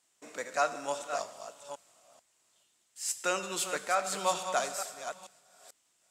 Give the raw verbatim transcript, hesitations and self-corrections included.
pecado mortal. Estando nos pecados mortais,